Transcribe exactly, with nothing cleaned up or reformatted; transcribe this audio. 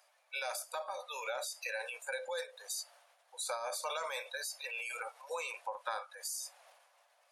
Las tapas duras eran infrecuentes, usadas solamente en libros muy importantes.